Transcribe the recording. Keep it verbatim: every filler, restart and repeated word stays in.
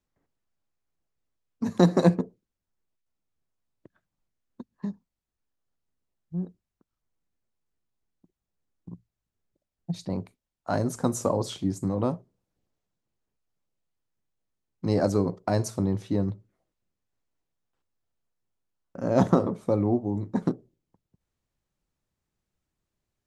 Ich denke, eins kannst du ausschließen, oder? Nee, also eins von den Vieren. Äh, Verlobung.